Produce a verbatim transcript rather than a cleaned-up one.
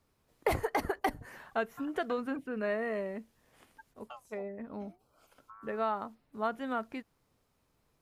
아, 진짜 논센스네. 오케이, 어. 내가 마지막 퀴즈